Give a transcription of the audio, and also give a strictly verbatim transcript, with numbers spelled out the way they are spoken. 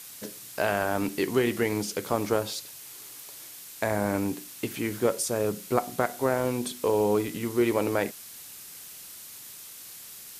um, it really brings a contrast. And if you've got, say, a black background, or you really want to make